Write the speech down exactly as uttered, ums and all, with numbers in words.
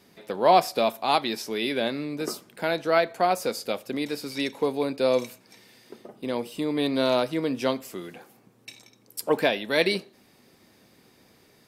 the raw stuff, obviously, then this kind of dried processed stuff. To me, this is the equivalent of, you know, human uh, human junk food. Okay, you ready?